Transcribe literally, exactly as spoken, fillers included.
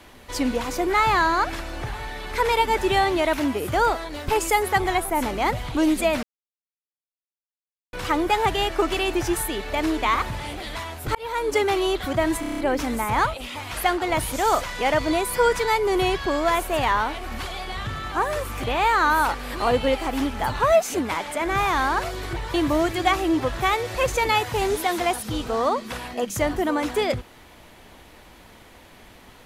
준비하셨나요? 카메라가 두려운 여러분들도 패션 선글라스 하나면 문제는 당당하게 고개를 드실 수 있답니다. 화려한 조명이 부담스러우셨나요? 선글라스로 여러분의 소중한 눈을 보호하세요. 아, 그래요. 얼굴 가리니까 훨씬 낫잖아요. 이 모두가 행복한 패션 아이템 선글라스 끼고 액션 토너먼트